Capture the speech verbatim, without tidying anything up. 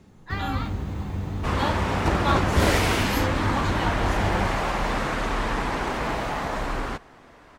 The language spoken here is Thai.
อ้าวแล้วตอน